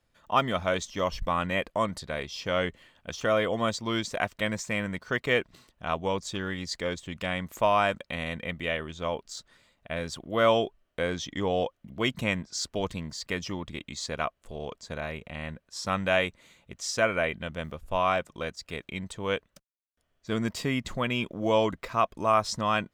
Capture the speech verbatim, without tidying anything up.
I'm your host, Josh Barnett. On today's show, Australia almost lose to Afghanistan in the cricket, uh, World Series goes to Game five, and N B A results, as well as your weekend sporting schedule to get you set up for today and Sunday. It's Saturday, November fifth. Let's get into it. So in the T twenty World Cup last night,